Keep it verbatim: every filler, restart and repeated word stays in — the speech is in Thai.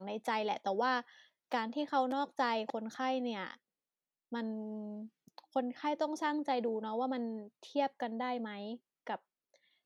ในใจแหละแต่ว่าการที่เขานอกใจคนไข้เนี่ยมันคนไข้ต้องชั่งใจดูเนาะว่ามันเทียบกันได้ไหมกับ